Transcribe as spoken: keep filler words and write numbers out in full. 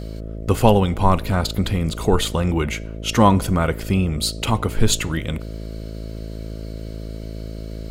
The following podcast contains coarse language, strong thematic themes, talk of history, and